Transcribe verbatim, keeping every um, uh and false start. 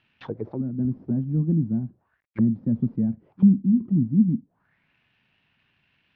A questão da, da necessidade de organizar, né, de se associar. E, inclusive,